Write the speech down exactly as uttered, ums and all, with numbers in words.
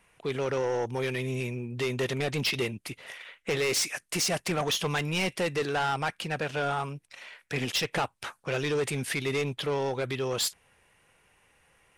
cui loro muoiono in, in determinati incidenti, e le, si, ti si attiva questo magnete della macchina per, um, per il check-up, quella lì dove ti infili dentro, capito?